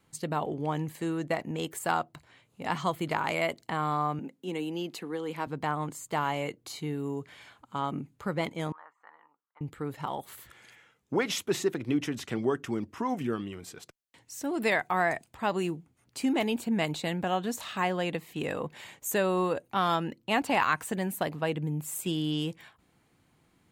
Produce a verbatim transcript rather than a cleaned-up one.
just about one food that makes up a healthy diet. Um, you know, you need to really have a balanced diet to um, prevent illness and improve health. Which specific nutrients can work to improve your immune system? So there are probably too many to mention, but I'll just highlight a few. So um, antioxidants like vitamin C,